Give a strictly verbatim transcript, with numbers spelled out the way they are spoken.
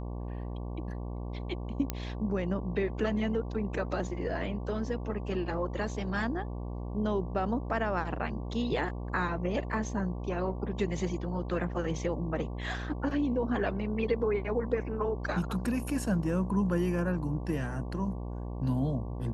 Bueno, ve planeando tu incapacidad entonces porque la otra semana nos vamos para Barranquilla a ver a Santiago Cruz. Yo necesito un autógrafo de ese hombre. Ay, no, ojalá me mire, me voy a volver loca. ¿Y tú crees que Santiago Cruz va a llegar a algún teatro? No, él